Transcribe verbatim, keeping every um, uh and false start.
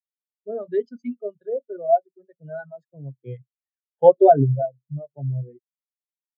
Bueno, de hecho sí encontré, pero haz de cuenta que nada más como que foto al lugar, no como de